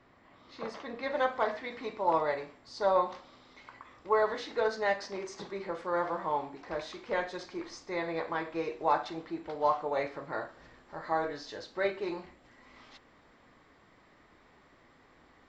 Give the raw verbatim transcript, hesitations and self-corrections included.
She's been given up by three people already. So wherever she goes next needs to be her forever home, because she can't just keep standing at my gate watching people walk away from her. Her heart is just breaking.